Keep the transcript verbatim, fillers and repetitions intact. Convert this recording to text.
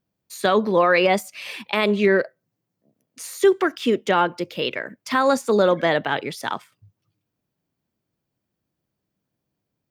so glorious. And you're super cute dog, Decatur. Tell us a little bit about yourself.